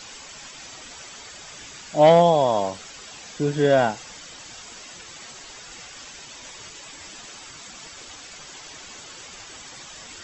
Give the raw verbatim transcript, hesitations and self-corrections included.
哦，就是